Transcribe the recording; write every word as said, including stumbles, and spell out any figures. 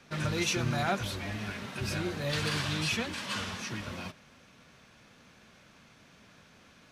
The Malaysia maps, you see the elevation.